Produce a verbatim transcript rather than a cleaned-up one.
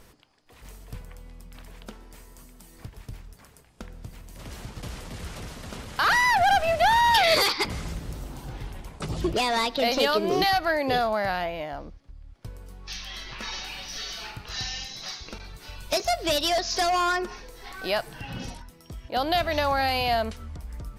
Yeah, but I can and take you'll him. never know where I am. Is the video still on? Yep. You'll never know where I am.